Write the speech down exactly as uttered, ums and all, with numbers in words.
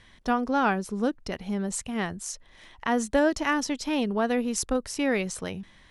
Danglars looked at him askance, as though to ascertain whether he spoke seriously.